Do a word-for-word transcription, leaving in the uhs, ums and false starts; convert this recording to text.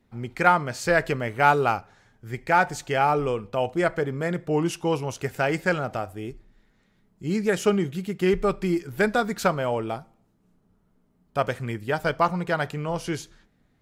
μικρά, μεσαία και μεγάλα, δικά της και άλλων, τα οποία περιμένει πολλοί κόσμος και θα ήθελε να τα δει. Η ίδια η Sony βγήκε και είπε ότι δεν τα δείξαμε όλα τα παιχνίδια, θα υπάρχουν και ανακοινώσεις